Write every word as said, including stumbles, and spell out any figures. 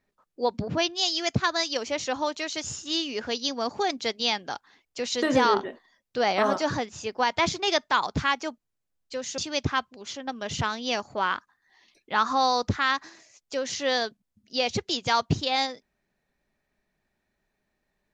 我不会念，因为他们有些时候就是西语和英文混着念的，就是叫 对, 对, 对, 对, 对然后就很奇怪、嗯、但是那个岛它就就是因为它不是那么商业化，然后它就是也是比较偏